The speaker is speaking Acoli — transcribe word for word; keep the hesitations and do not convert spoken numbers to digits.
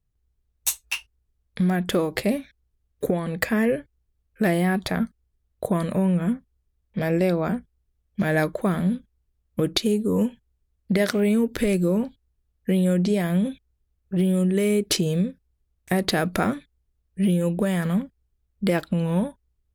matoke, kwon kal, layata, kwon unga, malewa, malakwang, otego, dek ringo pego, ringo dyang, ringo lee tim, atapa, ringo gweno, dek ngo,